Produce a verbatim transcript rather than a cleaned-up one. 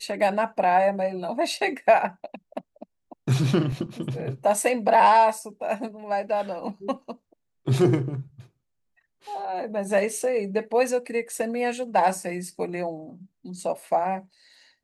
chegar na praia, mas ele não vai chegar. Tá sem braço, tá, não vai dar, não. Ai, mas é isso aí. Depois eu queria que você me ajudasse a escolher um, um sofá.